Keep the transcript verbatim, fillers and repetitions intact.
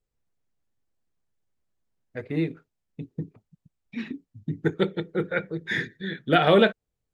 اكيد. لا هقول لك